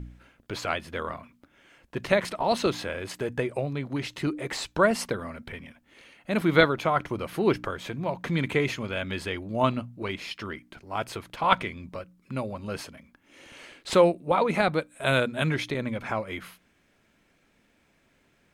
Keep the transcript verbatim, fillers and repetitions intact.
besides their own. The text also says that they only wish to express their own opinion. And if we've ever talked with a foolish person, well, communication with them is a one-way street. Lots of talking, but no one listening. So while we have an understanding of how a